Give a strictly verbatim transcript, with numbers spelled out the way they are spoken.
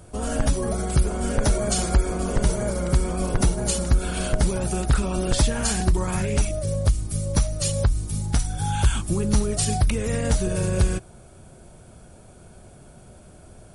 Where the colors shine bright when we're together.